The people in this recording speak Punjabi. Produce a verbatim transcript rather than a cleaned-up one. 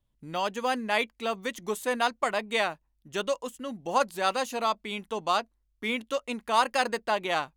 ਨੌਜਵਾਨ ਨਾਈਟ ਕਲੱਬ ਵਿੱਚ ਗੁੱਸੇ ਨਾਲ ਭੜਕ ਗਿਆ ਜਦੋਂ ਉਸ ਨੂੰ ਬਹੁਤ ਜ਼ਿਆਦਾ ਸ਼ਰਾਬ ਪੀਣ ਤੋਂ ਬਾਅਦ ਪੀਣ ਤੋਂ ਇਨਕਾਰ ਕਰ ਦਿੱਤਾ ਗਿਆ।